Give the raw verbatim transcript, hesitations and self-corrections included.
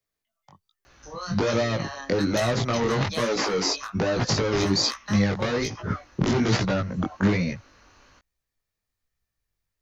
There are a large number of buses that service nearby Willesden Green.